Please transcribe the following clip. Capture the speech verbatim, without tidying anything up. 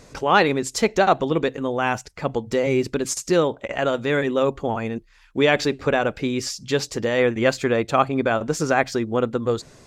declining. I mean, it's ticked up a little bit in the last couple days, but it's still at a very low point. And we actually put out a piece just today or yesterday talking about this is actually one of the most